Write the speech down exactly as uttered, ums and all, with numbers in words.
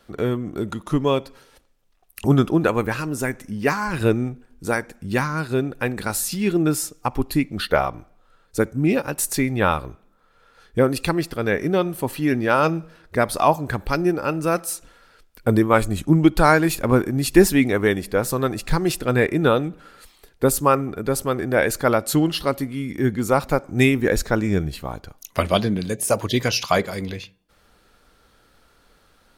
ähm, gekümmert und und und. Aber wir haben seit Jahren, seit Jahren ein grassierendes Apothekensterben. Seit mehr als zehn Jahren. Ja, und ich kann mich dran erinnern, vor vielen Jahren gab es auch einen Kampagnenansatz, an dem war ich nicht unbeteiligt, aber nicht deswegen erwähne ich das, sondern ich kann mich dran erinnern, dass man, dass man in der Eskalationsstrategie äh, gesagt hat, nee, wir eskalieren nicht weiter. Wann war denn der letzte Apothekerstreik eigentlich?